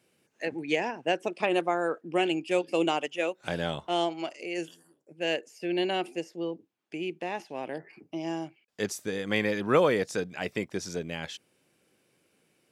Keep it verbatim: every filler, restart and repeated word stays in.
Uh, yeah, that's a kind of our running joke, though not a joke. I know. Um, is that soon enough this will be basswater? Yeah. It's the. I mean, it really. It's a. I think this is a national.